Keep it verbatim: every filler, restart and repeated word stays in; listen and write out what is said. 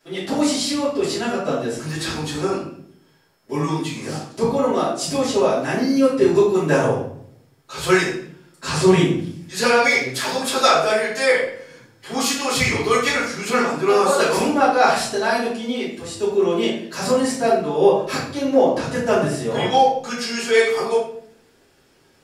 に投資しようとしなかったんです。근데 자동차는 뭘로 움직이냐? ところが自動車は何によって動くんだろう? 가솔린. 가솔린. 이 사람이 자동차도 안 다닐 때 도시도시 여덟 개를 주유소를 만들어놨어요. 車が走ってない時に都市どころにガソリンスタンドをはっけんも建てたんですよ。 그리고 그 주유소에 광고